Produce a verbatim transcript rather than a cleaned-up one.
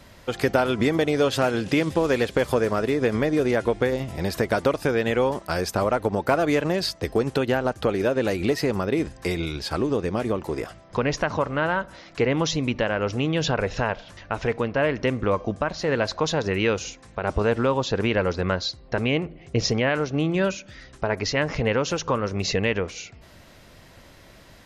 ¿Qué tal? Bienvenidos al Tiempo del Espejo de Madrid en Mediodía Cope. En este catorce de enero, a esta hora, como cada viernes, te cuento ya la actualidad de la Iglesia de Madrid. El saludo de Mario Alcudia. Con esta jornada queremos invitar a los niños a rezar, a frecuentar el templo, a ocuparse de las cosas de Dios, para poder luego servir a los demás. También enseñar a los niños para que sean generosos con los misioneros.